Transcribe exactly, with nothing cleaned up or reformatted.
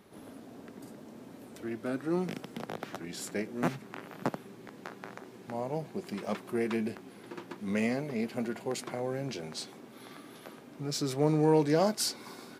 Three bedroom, three stateroom model with the upgraded MAN eight hundred horsepower engines. And this is One World Yachts.